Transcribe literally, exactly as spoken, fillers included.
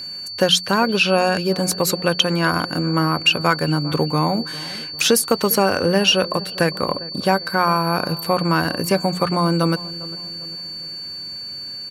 też tak, że jeden sposób leczenia ma przewagę nad drugą. Wszystko to zależy od tego, jaka forma, z jaką formą endometriozy